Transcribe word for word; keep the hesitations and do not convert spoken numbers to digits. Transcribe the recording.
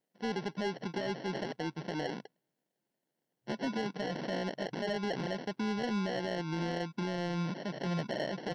Food is opposed to grocery shopping for cement. That's a good person.